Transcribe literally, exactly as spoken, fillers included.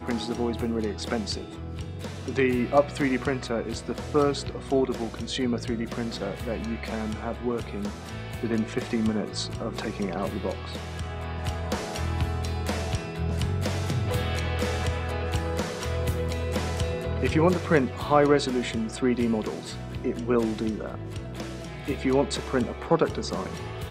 Printers have always been really expensive. The U P three D printer is the first affordable consumer three D printer that you can have working within fifteen minutes of taking it out of the box. If you want to print high-resolution three D models, it will do that. If you want to print a product design,